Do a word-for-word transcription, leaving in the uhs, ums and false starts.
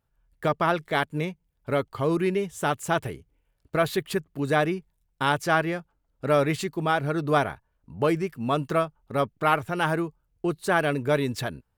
कपाल काट्ने र खौरिने साथसाथै प्रशिक्षित पुजारी, आचार्य र ऋषिकुमारहरूद्वारा वैदिक मन्त्र र प्रार्थनाहरू उच्चारण गरिन्छन्।